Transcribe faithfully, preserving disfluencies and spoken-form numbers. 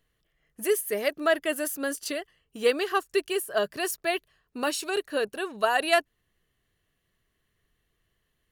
ز صحت مرکزس منٛز چھ ییٚمہ ہفتہٕ کس ٲخرس پیٹھ مشورٕ خٲطرٕ واریاہ